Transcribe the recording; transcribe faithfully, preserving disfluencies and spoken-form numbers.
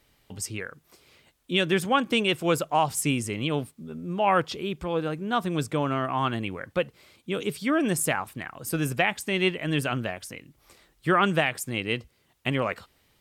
here. You know, there's one thing if it was off season, you know, March, April, like nothing was going on anywhere. But, you know, if you're in the South now, so there's vaccinated and there's unvaccinated. You're unvaccinated and you're like,